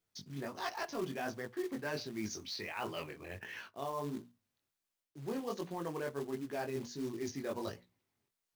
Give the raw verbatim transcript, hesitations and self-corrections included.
you know, I, I told you guys, man, pre-production be some shit. I love it, man. Um, when was the point or whatever where you got into N C double A?